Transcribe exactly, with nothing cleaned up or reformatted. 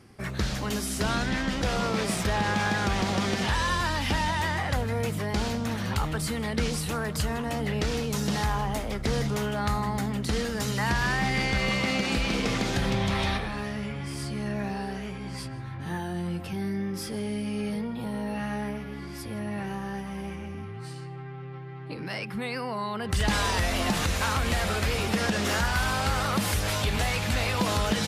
When the sun goes down, I had everything, opportunities for eternity, and I could belong to the night. Your eyes, your eyes, I can see in your eyes, your eyes, you make me wanna die. I'll never be good enough. You make me wanna